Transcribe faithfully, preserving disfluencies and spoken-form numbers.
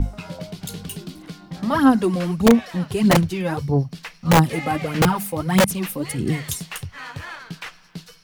Mahadum mbụ nke Nigeria bụ na Ibadan n'afọ nineteen forty-eight.